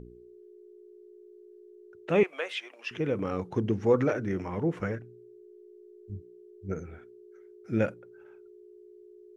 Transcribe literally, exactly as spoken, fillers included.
طيب ماشي، إيه المشكلة؟ ما كوت ديفوار لأ دي معروفة يعني. لأ، لأ.